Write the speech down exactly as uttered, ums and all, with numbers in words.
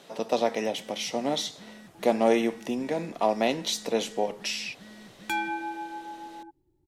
a totes aquelles persones que no hi obtinguen almenys tres vots.